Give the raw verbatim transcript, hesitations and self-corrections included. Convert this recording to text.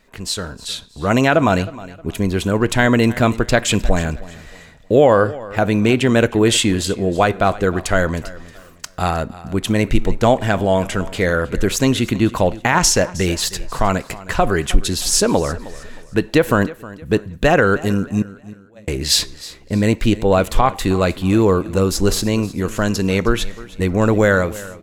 concerns. Running out of money, which means there's no retirement income protection plan, or having major medical issues that will wipe out their retirement, uh, which many people don't have long-term care, but there's things you can do called asset-based chronic coverage, which is similar, but different, but better in ways. And many people I've talked to, like you or those listening, your friends and neighbors, they weren't aware of